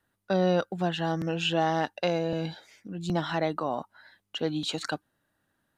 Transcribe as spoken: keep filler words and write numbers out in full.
Yy, uważam, że, yy, rodzina Harego, czyli ciotka